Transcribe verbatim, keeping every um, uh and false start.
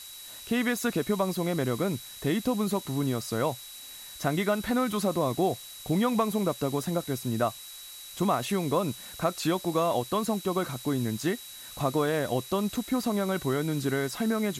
케이비에스 개표 방송의 매력은 데이터 분석 부분이었어요. 장기간 패널 조사도 하고 공영방송답다고 생각됐습니다. 좀 아쉬운 건 각 지역구가 어떤 성격을 갖고 있는지, 과거에 어떤 투표 성향을 보였는지를 설명해 주